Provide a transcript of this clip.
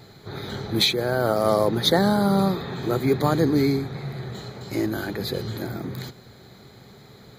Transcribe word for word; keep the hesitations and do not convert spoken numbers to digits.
Michelle, Michelle, love you abundantly. And uh, like I said, um,